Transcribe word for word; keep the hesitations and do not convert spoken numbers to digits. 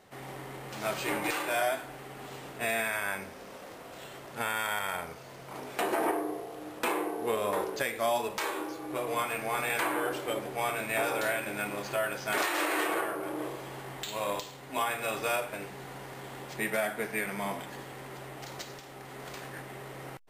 Now she can get that. And um, we'll take all the bits, put one in one end first, put one in the other end, and then we'll start assembling. We'll line those up and be back with you in a moment.